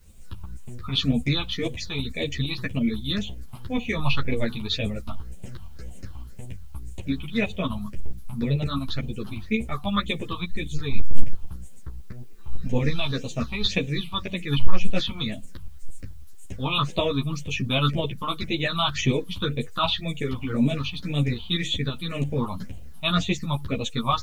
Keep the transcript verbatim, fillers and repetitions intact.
Χρησιμοποιεί αξιόπιστα υλικά υψηλής τεχνολογίας, όχι όμως ακριβά και δυσέβρετα. Λειτουργεί αυτόνομα. Μπορεί να ανεξαρτητοποιηθεί ακόμα και από το δίκτυο της ΔΕΗ. Μπορεί να εγκατασταθεί σε δύσβατα και δυσπρόσιτα σημεία. Όλα αυτά οδηγούν στο συμπέρασμα ότι πρόκειται για ένα αξιόπιστο, επεκτάσιμο και ολοκληρωμένο σύστημα διαχείρισης υδατίνων πόρων. Ένα σύστημα που κατασκευάστηκε